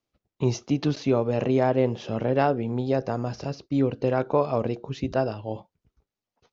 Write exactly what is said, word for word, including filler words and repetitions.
Instituzio berriaren sorrera bi mila hamazazpi urterako aurreikusita dago.